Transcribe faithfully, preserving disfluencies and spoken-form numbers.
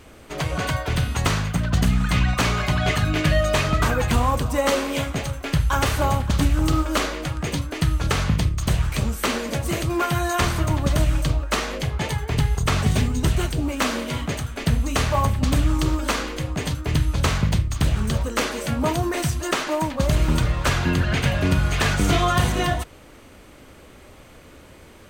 I recall the day I saw you. Couldn't seem to take my eyes away. You looked at me and we both knew. Not to let this moment slip away. So I stepped